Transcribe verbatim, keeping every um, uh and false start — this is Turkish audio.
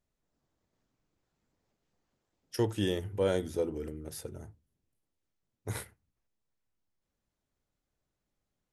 Çok iyi. Baya güzel bölüm mesela.